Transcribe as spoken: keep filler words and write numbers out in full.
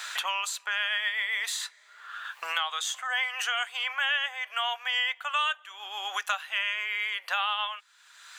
Little space. Now the stranger he made no meekle ado with a hay down.